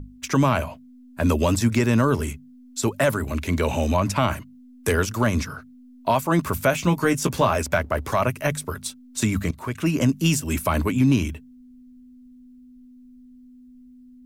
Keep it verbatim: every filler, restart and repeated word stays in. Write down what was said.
extra mile, and the ones who get in early so everyone can go home on time. There's Grainger, offering professional-grade supplies backed by product experts so you can quickly and easily find what you need.